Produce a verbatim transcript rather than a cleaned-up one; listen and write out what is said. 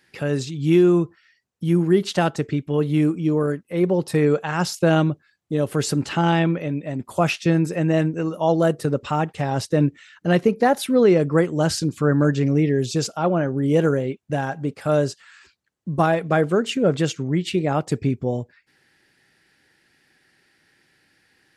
because you, you reached out to people, you, you were able to ask them, you know, for some time and, and questions, and then it all led to the podcast. And, and I think that's really a great lesson for emerging leaders. Just, I want to reiterate that, because by, by virtue of just reaching out to people,